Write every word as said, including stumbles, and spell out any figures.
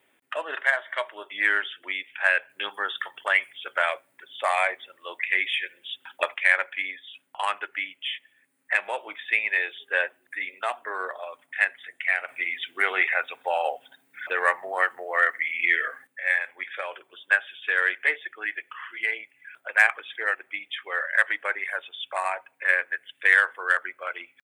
Over the past couple of years, we've had numerous complaints about the size and locations of canopies on the beach. And what we've seen is that the number of tents and canopies really has evolved. There are more and more every year. And we felt it was necessary basically to create an atmosphere on the beach where everybody has a spot and it's fair for everybody.